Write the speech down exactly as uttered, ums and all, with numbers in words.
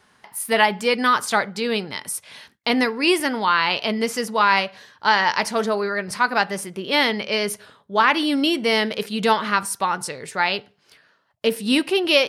that I did not start doing this. And the reason why, and this is why uh, I told you we were going to talk about this at the end, is why do you need them if you don't have sponsors, right? If you can get